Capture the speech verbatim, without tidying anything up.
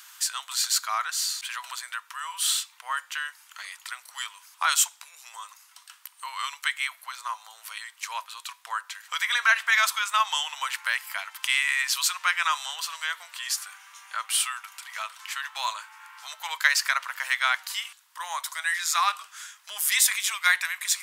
Ambos esses caras. Preciso de algumas Ender Pearls. Porter. Aí, tranquilo. Ah, eu sou burro, mano. Eu, eu não peguei coisa na mão, velho. Idiota. Mas outro Porter. Eu tenho que lembrar de pegar as coisas na mão no modpack, cara. Porque se você não pega na mão, você não ganha conquista. É absurdo, tá ligado? Show de bola. Vamos colocar esse cara pra carregar aqui. Pronto, ficou energizado. Movi isso aqui de lugar também, porque isso aqui